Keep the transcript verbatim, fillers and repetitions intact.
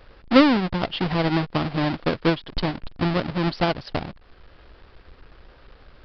Lillian thought she had enough on hand for a first attempt, and went home satisfied.